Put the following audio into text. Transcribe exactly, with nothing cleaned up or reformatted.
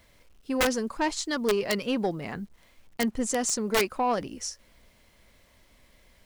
He was unquestionably an able man, and possessed some great qualities.